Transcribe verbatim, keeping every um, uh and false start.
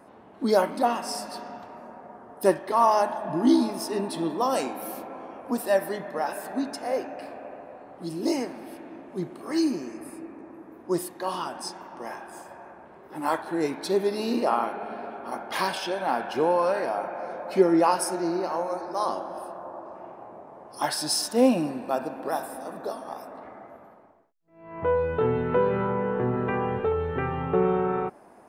We are dust that God breathes into life with every breath we take. We live, we breathe with God's breath. And our creativity, our, our passion, our joy, our curiosity, our love are sustained by the breath of God.